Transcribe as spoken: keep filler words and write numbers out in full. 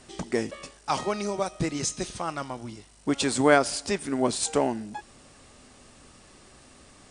gate, which is where Stephen was stoned.